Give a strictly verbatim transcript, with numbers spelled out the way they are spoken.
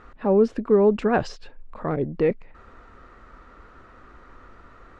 "How was the girl dressed?" cried Dick.